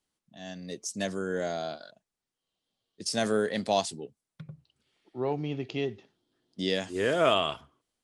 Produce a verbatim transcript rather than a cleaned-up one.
and it's never uh, it's never impossible. Roll me the kid. Yeah. Yeah.